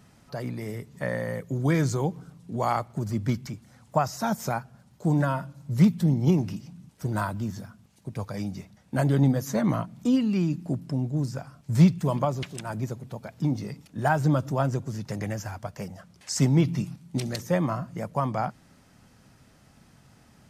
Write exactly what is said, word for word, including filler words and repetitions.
ile eh, uwezo wa kudhibiti. Kwa sasa kuna vitu nyingi tunaagiza kutoka nje, na ndio nimesema ili kupunguza vitu ambazo tunaagiza kutoka nje lazima tuanze kuzitengeneza hapa Kenya. Simiti nimesema ya kwamba